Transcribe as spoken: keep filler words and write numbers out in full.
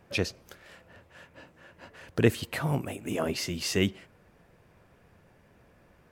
Just. But if you can't make the I C C,